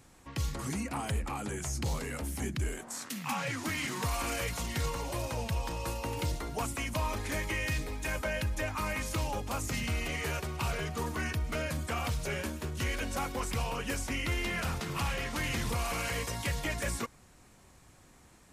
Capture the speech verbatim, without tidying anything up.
Wie ei alles Neue findet. I rewrite you. Was die Woche in der Welt, der ei so passiert. Algorithmen, Daten, jeden Tag was Neues hier. I rewrite, get, get es so.